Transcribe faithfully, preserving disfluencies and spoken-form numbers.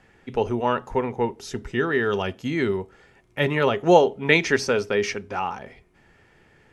people who aren't quote unquote superior like you. And you're like, well, nature says they should die.